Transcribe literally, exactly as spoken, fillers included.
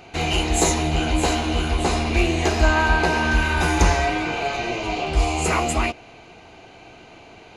Sounds like